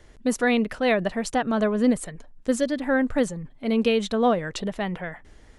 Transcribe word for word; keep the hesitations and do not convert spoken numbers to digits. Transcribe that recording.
Miss Vrain declared that her stepmother was innocent, visited her in prison, and engaged a lawyer to defend her.